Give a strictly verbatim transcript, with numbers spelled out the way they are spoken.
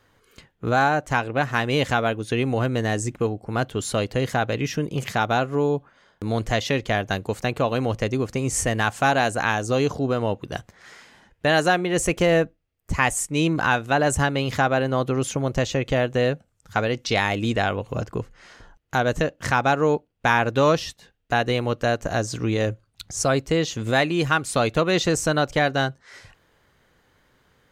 و تقریبا همه خبرگزاری مهم نزدیک به حکومت و سایت‌های خبریشون این خبر رو منتشر کردن، گفتن که آقای مهتدی گفته این سه نفر از اعضای خوب ما بودن. به نظر میرسه که تصنیم اول از همه این خبر نادرست رو منتشر کرده، خبر جعلی در واقع باید گفت. البته خبر رو برداشت بعد یه مدت از روی سایتش، ولی هم سایت‌ها بهش استناد کردن